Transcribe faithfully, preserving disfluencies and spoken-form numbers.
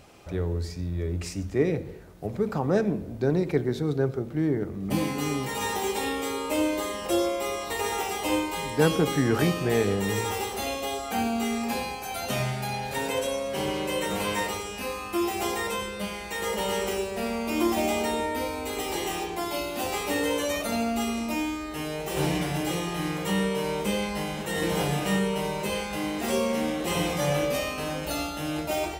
Et aussi excité, on peut quand même donner quelque chose d'un peu plus... d'un peu plus rythmé.